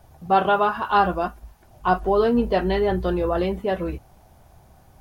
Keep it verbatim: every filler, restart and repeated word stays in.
barra baja Arba, apodo en internet de Antonio Valencia Ruiz.